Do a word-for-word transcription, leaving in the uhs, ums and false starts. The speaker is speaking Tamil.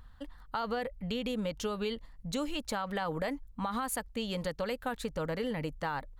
அவர் டிடி மெட்ரோவில் ஜூஹி சாவ்லாவுடன் மகாசக்தி என்ற தொலைக்காட்சித் தொடரில் நடித்தார்.